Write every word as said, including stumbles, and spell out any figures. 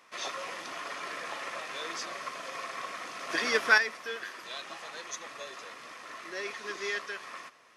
drieënvijftig. Ja, die van hem is nog beter. negenenveertig.